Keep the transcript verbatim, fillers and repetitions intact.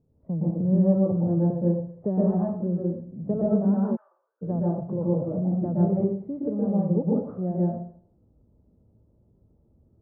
geen kleur om dat ze te hard zelf na zouden kloppen. En dat werkt super mooi in je boek. Ja.